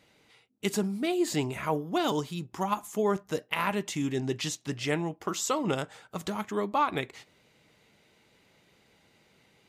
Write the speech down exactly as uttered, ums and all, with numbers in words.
it's amazing how well he brought forth the attitude and the just the general persona of Doctor Robotnik.